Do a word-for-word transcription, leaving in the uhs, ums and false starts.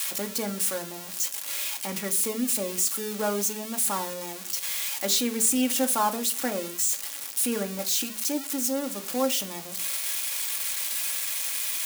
rather dim for a minute, and her thin face grew rosy in the firelight as she received her father's praise, feeling that she did deserve a portion of it.